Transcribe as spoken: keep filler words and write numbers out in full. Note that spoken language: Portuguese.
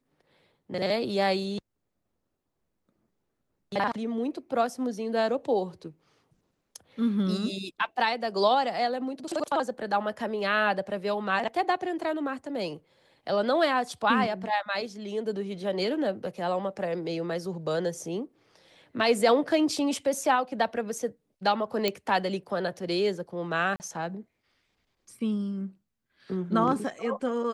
né? E aí, ali muito próximozinho do aeroporto. Uhum. E a Praia da Glória, ela é muito gostosa para dar uma caminhada, para ver o mar. Até dá para entrar no mar também. Ela não é a, tipo, ah, é a praia mais linda do Rio de Janeiro, né? Porque ela é uma praia meio mais urbana, assim. Mas é um cantinho especial que dá para você dar uma conectada ali com a natureza, com o mar, sabe? Sim. Uhum. Nossa, eu tô,